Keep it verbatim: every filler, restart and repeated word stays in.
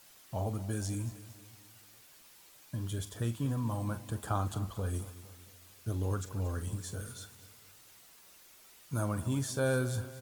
all the busy, and just taking a moment to contemplate the Lord's glory, he says. Now, when he says